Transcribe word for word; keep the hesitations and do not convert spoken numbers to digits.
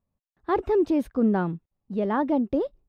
అర్థం చేసుకుందాం. ఎలాగంటే